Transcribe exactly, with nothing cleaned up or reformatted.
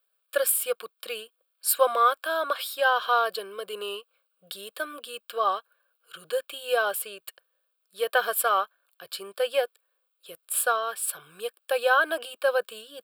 मित्रस्य पुत्री स्वमातामह्याः जन्मदिने गीतं गीत्वा रुदती आसीत्, यतः सा अचिन्तयत् यत् सा सम्यक्तया न गीतवती इति।